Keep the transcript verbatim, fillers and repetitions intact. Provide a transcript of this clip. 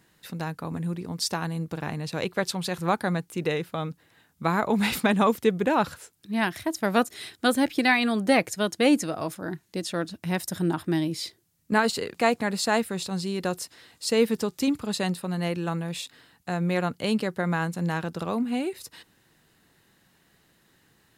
vandaan komen en hoe die ontstaan in het brein en zo. Ik werd soms echt wakker met het idee van, waarom heeft mijn hoofd dit bedacht? Ja, Getver, wat, wat heb je daarin ontdekt? Wat weten we over dit soort heftige nachtmerries? Nou, als je kijkt naar de cijfers, dan zie je dat zeven tot tien procent van de Nederlanders uh, meer dan één keer per maand een nare droom heeft.